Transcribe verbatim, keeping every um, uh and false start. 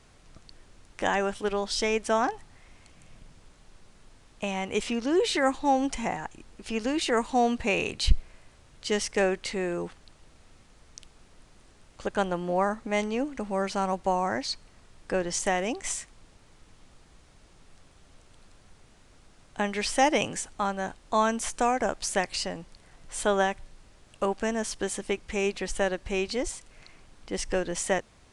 guy with little shades on. And if you lose your home tab, if you lose your home page, just go to click on the More menu, the horizontal bars, go to Settings. Under Settings, on the On Startup section, select Open a specific page or set of pages. Just go to Set